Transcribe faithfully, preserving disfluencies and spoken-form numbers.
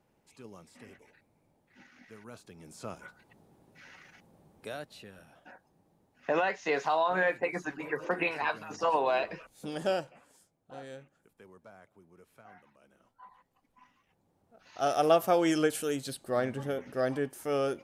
Still unstable. They're resting inside. Gotcha. Hey Alexius, how long did it take us to get your freaking absolute silhouette? Oh yeah. If they were back, we would have found them by now. I, I love how we literally just grinded grinded for